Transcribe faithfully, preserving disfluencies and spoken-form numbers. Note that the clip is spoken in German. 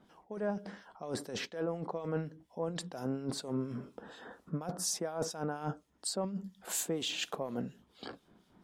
oder aus der Stellung kommen und dann zum Matsyasana, zum Fisch kommen.